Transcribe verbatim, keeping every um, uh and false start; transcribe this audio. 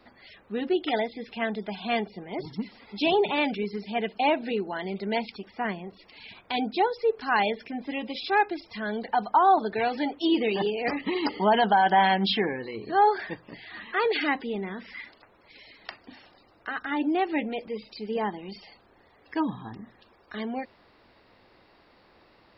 Ruby Gillis is counted the handsomest, mm-hmm. Jane Andrews is head of everyone in domestic science, and Josie Pye is considered the sharpest-tongued of all the girls in either year. What about Anne Shirley? Oh, I'm happy enough. I- I'd never admit this to the others. Go on. I'm working...